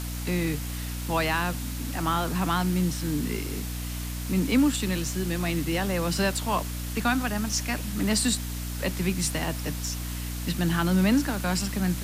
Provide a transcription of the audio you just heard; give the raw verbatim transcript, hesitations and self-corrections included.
øh, hvor jeg er meget, har meget min, sådan, øh, min emotionelle side med mig ind i det, jeg laver. Så jeg tror, det går ind på, hvordan man skal. Men jeg synes, at det vigtigste er, at, at hvis man har noget med mennesker at gøre, så skal man